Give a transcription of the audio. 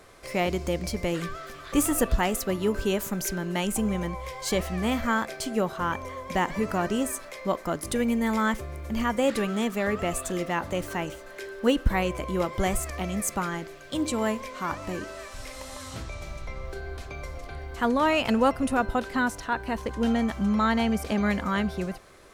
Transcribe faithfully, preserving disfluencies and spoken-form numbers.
created them to be. This is a place where you'll hear from some amazing women share from their heart to your heart about who God is, what God's doing in their life, and how they're doing their very best to live out their faith. We pray that you are blessed and inspired. Enjoy Heartbeat. Hello and welcome to our podcast, Heart Catholic Women. My name is Emma and I'm here with